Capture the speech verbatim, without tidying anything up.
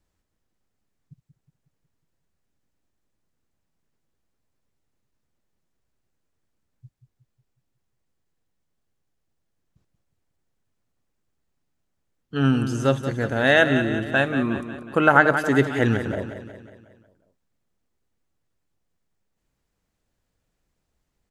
امم بالظبط كده، هي ال- فاهم، كل حاجة بتبتدي بحلم في الأول.